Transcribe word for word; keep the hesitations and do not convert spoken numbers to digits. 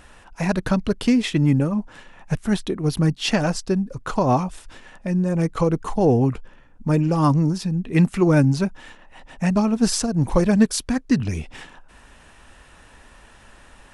I had a complication, you know. At first it was my chest and a cough, and then I caught a cold, my lungs and influenza, and all of a sudden, quite unexpectedly,